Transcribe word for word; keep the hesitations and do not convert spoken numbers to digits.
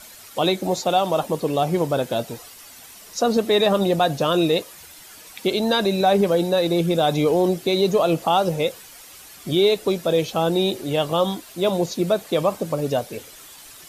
वालेकुमुस्सलाम वरहमतुल्लाहि वबरकातुह। सबसे पहले हम ये बात जान लें कि इन्ना लिल्लाहि व इन्ना इलैहि राजिऊन के ये जो अल्फाज है ये कोई परेशानी या गम या मुसीबत के वक्त पढ़े जाते हैं।